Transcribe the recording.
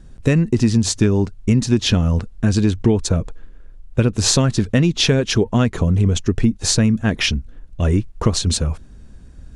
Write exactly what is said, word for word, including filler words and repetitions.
Then it is instilled into the child as it is brought up that at the sight of any church or icon he must repeat the same action, that is, cross himself.